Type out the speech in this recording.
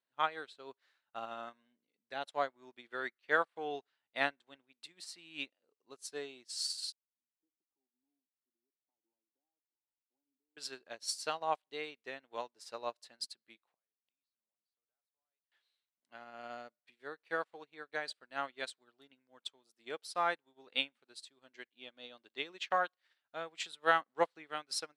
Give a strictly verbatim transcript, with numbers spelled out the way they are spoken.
higher. So um, that's why we will be very careful. And when we do see, let's say, there's a, a sell-off day, then, well, the sell-off tends to be Uh, be very careful here, guys. For now, yes, we're leaning more towards the upside. We will aim for this two hundred E M A on the daily chart, uh, which is around roughly around the seven